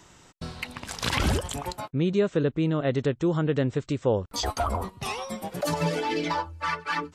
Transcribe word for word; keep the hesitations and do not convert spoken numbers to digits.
Media Filipino editor two hundred fifty-four.